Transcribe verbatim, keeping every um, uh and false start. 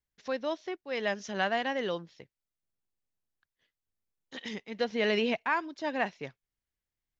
fue doce, pues la ensalada era del once. Entonces yo le dije, ah, muchas gracias.